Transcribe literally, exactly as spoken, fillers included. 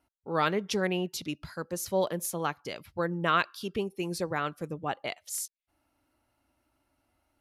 We're on a journey to be purposeful and selective. We're not keeping things around for the what ifs.